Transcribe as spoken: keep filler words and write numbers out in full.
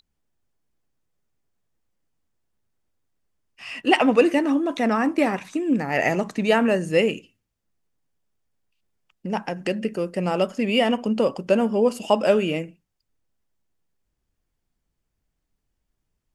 لا، ما بقولك انا هم كانوا عندي عارفين ع- علاقتي بيه عامله ازاي. لا بجد، ك- كان علاقتي بيه، انا كنت كنت انا وهو صحاب قوي يعني.